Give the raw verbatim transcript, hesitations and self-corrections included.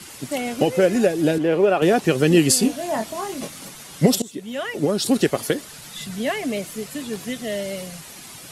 On peut aller la, la, les roues à l'arrière puis revenir ici. À Moi, je trouve, je, bien. Ouais, je trouve qu'il est parfait. Je suis bien, mais c'est, tu sais, je veux dire... Euh...